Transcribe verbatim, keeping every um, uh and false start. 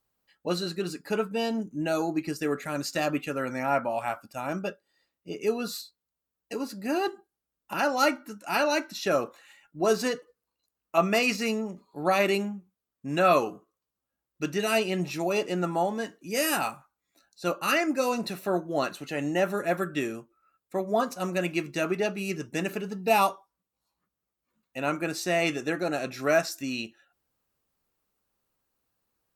Was it as good as it could have been? No, because they were trying to stab each other in the eyeball half the time. But it, it was, it was good. I liked the, I liked the show. Was it amazing writing? No. But did I enjoy it in the moment? Yeah. So I am going to, for once, which I never ever do, for once I'm going to give W W E the benefit of the doubt. And I'm going to say that they're going to address the